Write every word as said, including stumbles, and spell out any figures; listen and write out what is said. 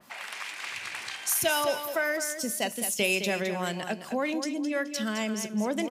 So first, to set the stage, everyone, according to the New York Times, more than